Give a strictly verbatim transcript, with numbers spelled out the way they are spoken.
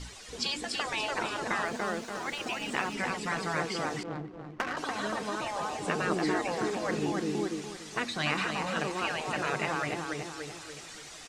Jesus remained on earth forty days after his resurrection. I have a lot of feelings about turning forty. Actually, I have a lot of feelings about everything.